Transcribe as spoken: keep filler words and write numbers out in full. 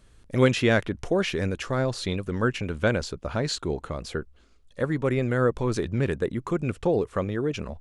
And when she acted Portia in the trial scene of The Merchant of Venice at the high school concert, everybody in Mariposa admitted that you couldn't have told it from the original.